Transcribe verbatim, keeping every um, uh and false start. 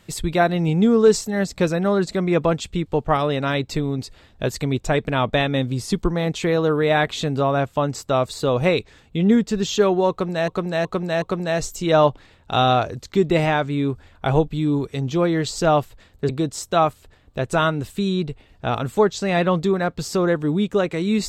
If we got any new listeners, because I know there's going to be a bunch of people probably in iTunes that's going to be typing out Batman v Superman trailer reactions, all that fun stuff. So, hey, you're new to the show. Welcome to, welcome to, welcome to, welcome to S T L. Uh, it's good to have you. I hope you enjoy yourself. There's good stuff that's on the feed. Uh, unfortunately, I don't do an episode every week like I used